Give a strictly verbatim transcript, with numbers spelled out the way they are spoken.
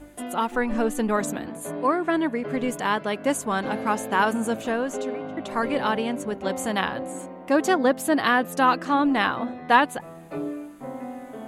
offering host endorsements, or run a reproduced ad like this one across thousands of shows to reach your target audience with Libsyn Ads. Go to libsyn ads dot com now. That's